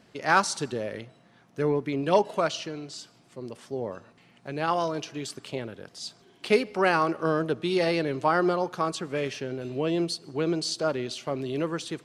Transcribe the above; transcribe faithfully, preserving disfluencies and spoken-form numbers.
Asked today, there will be no questions from the floor. And now I'll introduce the candidates. Kate Brown earned a B A in Environmental Conservation and Williams, Women's Studies from the University of